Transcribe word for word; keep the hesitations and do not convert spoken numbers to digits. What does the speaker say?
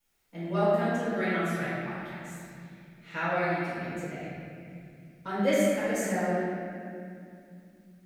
and welcome to the Brain on Strike podcast. How are you doing today? On this episode,